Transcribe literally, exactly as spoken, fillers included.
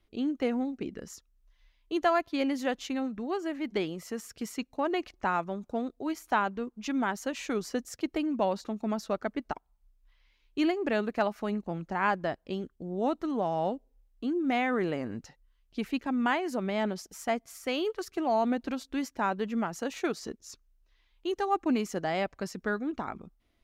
interrompidas. Então, aqui eles já tinham duas evidências que se conectavam com o estado de Massachusetts, que tem Boston como a sua capital. E lembrando que ela foi encontrada em Woodlawn, em Maryland, que fica mais ou menos setecentos quilômetros do estado de Massachusetts. Então, a polícia da época se perguntava,